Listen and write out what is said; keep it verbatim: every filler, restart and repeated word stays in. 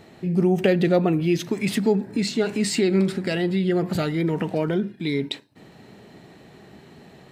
Groove type जगह बन गई, इसको इसी को इस या इस शेप में इसको कह रहे हैं जी, ये हमारे पास आ गई नोटोकॉर्डल प्लेट।